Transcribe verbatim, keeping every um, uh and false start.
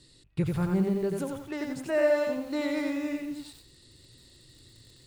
Gefangen in der Sucht lebenslänglich.